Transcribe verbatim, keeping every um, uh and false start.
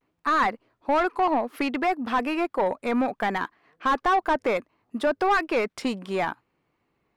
ᱟᱨ ᱦᱚᱲ ᱠᱚᱦᱚᱸ ᱯᱷᱤᱰᱵᱮᱠ ᱵᱷᱟᱜᱮ ᱜᱮᱠᱚ ᱮᱢᱚᱜ ᱠᱟᱱᱟ, ᱦᱟᱛᱟᱣ ᱠᱟᱛᱮᱫ ᱡᱚᱛᱚᱣᱟᱜ ᱜᱮ ᱴᱷᱤᱠ ᱜᱮᱭᱟ᱾